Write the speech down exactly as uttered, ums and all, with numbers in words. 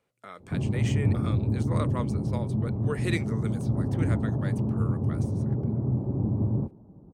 uh, pagination. Um, there's a lot of problems that it solves, but we're hitting the limits of like two and a half megabytes per request a second.